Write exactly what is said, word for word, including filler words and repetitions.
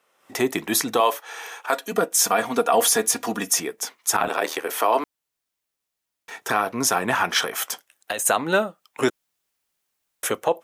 in Düsseldorf hat über zweihundert Aufsätze publiziert. Zahlreiche Reformen tragen seine Handschrift. Als Sammler für Pop